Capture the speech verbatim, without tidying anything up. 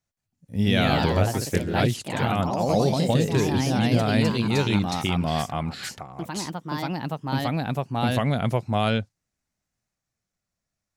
Ja, du hast es vielleicht geahnt. Auch heute ist wieder ein Eri-Thema am Start. Und fangen wir einfach mal, und fangen wir einfach mal, und fangen wir einfach mal